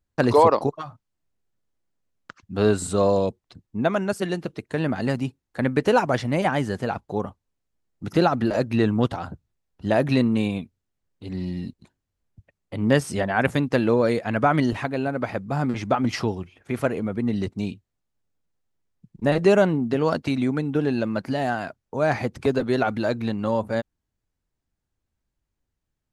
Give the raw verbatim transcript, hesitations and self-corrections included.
دخلت في تجارة. الكوره. بالظبط. انما الناس اللي انت بتتكلم عليها دي كانت بتلعب عشان هي عايزه تلعب كوره، بتلعب لاجل المتعه، لاجل ان ال... الناس، يعني عارف انت اللي هو ايه، انا بعمل الحاجه اللي انا بحبها، مش بعمل شغل. في فرق ما بين الاتنين. نادرا دلوقتي اليومين دول اللي لما تلاقي واحد كده بيلعب لاجل ان هو فاهم